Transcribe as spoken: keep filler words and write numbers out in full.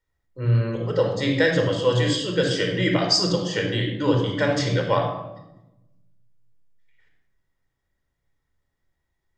嗯，我不懂这该怎么说，就是四个旋律吧，四种旋律。如果以钢琴的话，